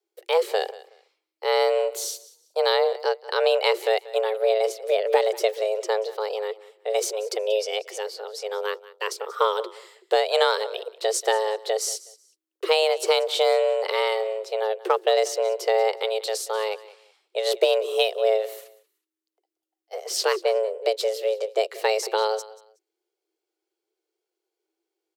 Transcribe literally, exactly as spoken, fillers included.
effort. And, you know, I, I mean effort, you know, realis- re- relatively in terms of, like, you know, listening to music, because that's obviously not that, that's not hard. But, you know what I mean? Just, uh, just paying attention and, you know, proper listening to it, and you're just, like, you're just being hit with slapping bitches with your dick face bars.